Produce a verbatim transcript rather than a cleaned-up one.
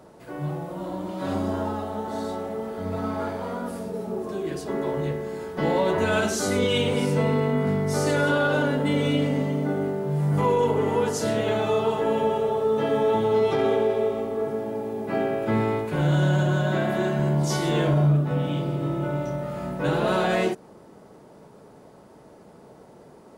都耶穌講嘢，我的心向你呼求。 來